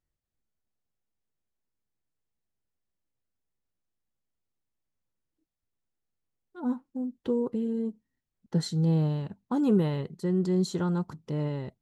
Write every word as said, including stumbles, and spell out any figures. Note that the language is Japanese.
あ、本当、ええ、私ね、アニメ全然知らなくて、